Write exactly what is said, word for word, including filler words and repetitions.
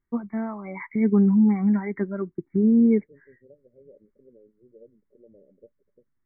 ده وهيحتاجوا ان هم يعملوا عليه تجارب كتير.